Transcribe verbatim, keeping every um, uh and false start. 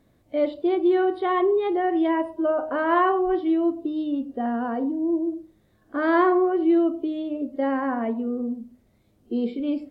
Ešte dievča nedoriaslo a už ju pýtajú, a už ju pýtajú. Išli